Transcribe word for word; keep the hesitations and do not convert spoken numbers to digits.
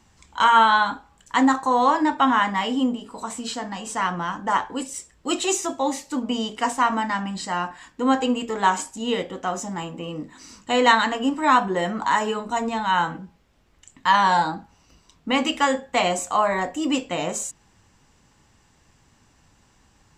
uh, anak ko na panganay, hindi ko kasi siya naisama, that, which, which is supposed to be kasama namin siya, dumating dito last year, two thousand nineteen. Kailangan, naging problem ay yung kanyang um, uh, medical test or T B test.